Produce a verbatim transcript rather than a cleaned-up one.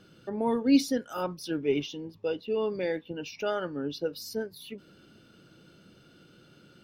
More recent observations by two American astronomers have since reported